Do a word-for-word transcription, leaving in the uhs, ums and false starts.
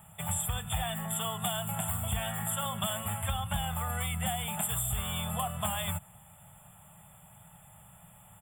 For gentlemen, gentlemen come every day to see what my